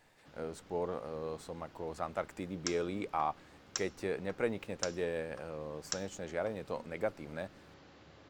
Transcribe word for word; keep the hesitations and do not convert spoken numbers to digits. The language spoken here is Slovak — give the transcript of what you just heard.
Skôr som ako z Antarktídy biely a keď neprenikne tade slnečné žiarenie, to negatívne,